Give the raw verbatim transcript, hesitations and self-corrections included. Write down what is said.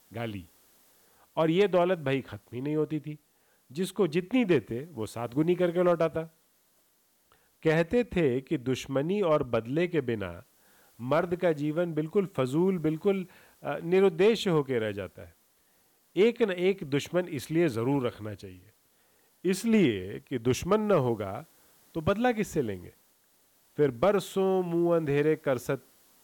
گالی. اور یہ دولت بھائی ختم ہی نہیں ہوتی تھی. جس کو جتنی دیتے وہ سات گنی کر کے لوٹاتا. کہتے تھے کہ دشمنی اور بدلے کے بنا مرد کا جیون بالکل فضول، بالکل نرودیش ہو کے رہ جاتا ہے. ایک نہ ایک دشمن اس لیے ضرور رکھنا چاہیے، اس لیے کہ دشمن نہ ہوگا تو بدلہ کس سے لیں گے؟ پھر برسوں منہ اندھیرے کر ست